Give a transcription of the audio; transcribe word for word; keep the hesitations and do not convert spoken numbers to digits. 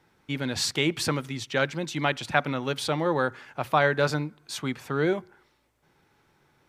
even escape some of these judgments. You might just happen to live somewhere where a fire doesn't sweep through.